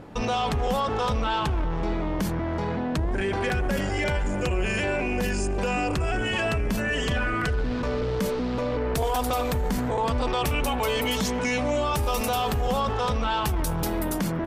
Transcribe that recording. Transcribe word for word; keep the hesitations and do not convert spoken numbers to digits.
На вот она. Ребята, я здоровенный, здоровенный я. Вот он, вот она, рыба моей мечты. Вот она, вот она.